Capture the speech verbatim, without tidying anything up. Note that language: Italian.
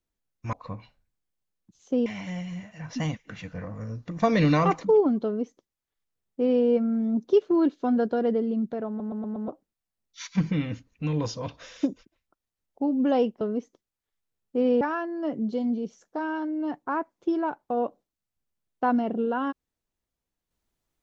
Ma co- Sì, eh, era semplice però. Fammene un altro. appunto, ho visto. Ehm, chi fu il fondatore dell'impero? Mo- mo- mo- mo- mo- Non lo so. Kublai, ho visto. Eh, Khan, Gengis Khan, Attila o Tamerlano?